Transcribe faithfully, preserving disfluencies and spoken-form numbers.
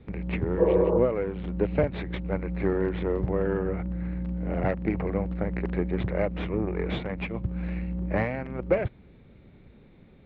expenditures as well as defense expenditures uh, where uh, our people don't think that they're just absolutely essential. And the best